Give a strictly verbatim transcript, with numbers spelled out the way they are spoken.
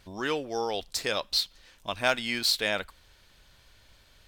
real-world tips on how to use static.